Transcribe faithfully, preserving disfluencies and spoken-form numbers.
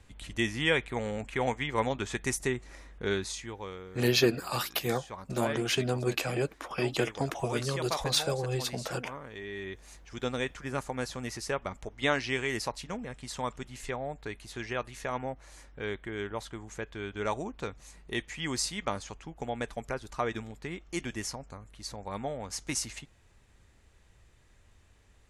qui désirent et qui ont, qui ont envie vraiment de se tester euh, sur euh, les gènes archéens dans le génome eucaryote pourraient donc, également voilà, provenir de transferts horizontaux. Hein, et je vous donnerai toutes les informations nécessaires ben, pour bien gérer les sorties longues hein, qui sont un peu différentes et qui se gèrent différemment euh, que lorsque vous faites euh, de la route. Et puis aussi, ben, surtout, comment mettre en place le travail de montée et de descente hein, qui sont vraiment spécifiques